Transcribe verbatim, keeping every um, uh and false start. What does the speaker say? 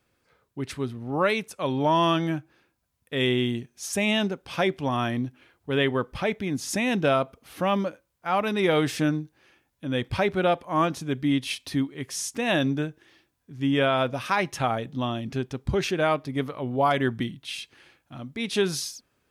which was right along a sand pipeline where they were piping sand up from out in the ocean, and they pipe it up onto the beach to extend the uh, the high tide line, to, to push it out to give a wider beach. Uh, beaches